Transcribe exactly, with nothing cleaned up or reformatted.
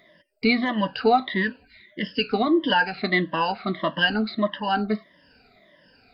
Dieser Motortyp ist die Grundlage für den Bau von Verbrennungsmotoren bis